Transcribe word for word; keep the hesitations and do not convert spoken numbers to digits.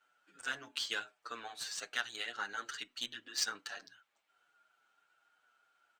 Vanoukia commence sa carrière à l'Intrépide de Sainte-Anne.